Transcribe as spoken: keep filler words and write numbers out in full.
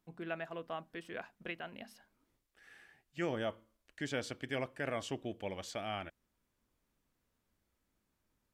kyllä me halutaan pysyä Britanniassa. Joo, ja kyseessä piti olla kerran sukupolvessa ääni.